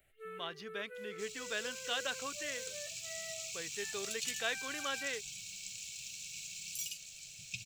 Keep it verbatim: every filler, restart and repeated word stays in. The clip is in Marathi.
माझी बँक निगेटिव्ह बॅलन्स का दाखवते? पैसे चोरले की काय कोणी माझे?